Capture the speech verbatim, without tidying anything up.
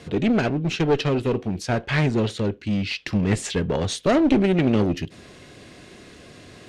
این مربوط میشه به چهار هزار و پانصد پنج هزار سال پیش تو مصر باستان که ببینیم اینا وجود